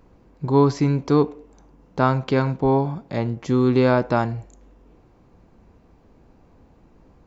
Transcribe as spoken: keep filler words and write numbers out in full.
Goh Sin Tub Tan Kian Por and Julia Tan